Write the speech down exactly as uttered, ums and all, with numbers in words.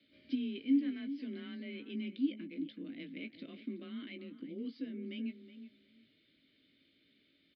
Die Internationale Energieagentur erwägt offenbar eine große Menge